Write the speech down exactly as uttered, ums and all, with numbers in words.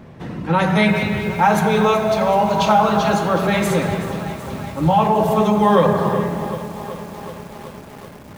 And I think as we look to all the challenges we're facing, a model for the world,